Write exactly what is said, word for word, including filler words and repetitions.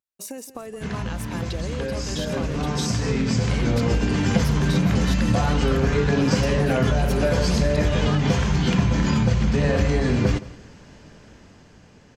اسپایدرمن از پنجره اتاقش خارج میشه.